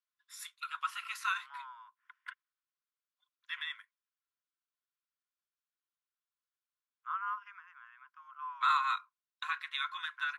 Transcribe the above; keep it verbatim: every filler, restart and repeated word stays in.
Sí, lo que pasa es que sabes que... Dime, dime. No, no, dime, dime, dime tú lo... Ah, ajá, que te iba a comentar